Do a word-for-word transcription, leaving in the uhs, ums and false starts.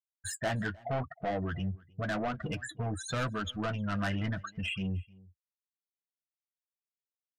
standard port forwarding when I want to expose servers running on my Linux machine.